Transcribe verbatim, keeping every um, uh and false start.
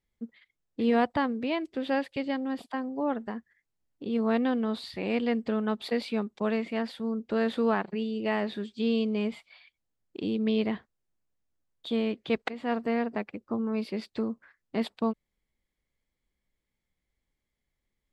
Iba tan bien, tú sabes que ella no es tan gorda. Y bueno, no sé, le entró una obsesión por ese asunto de su barriga, de sus jeans. Y mira, qué, qué pesar de verdad que como dices tú, es